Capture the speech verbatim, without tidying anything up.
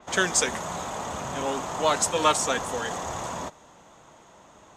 Turn signal. And we'll watch the left side for you.